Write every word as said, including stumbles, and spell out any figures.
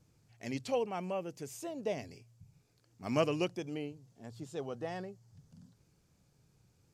And he told my mother to send Danny. My mother looked at me, and she said, well, Danny,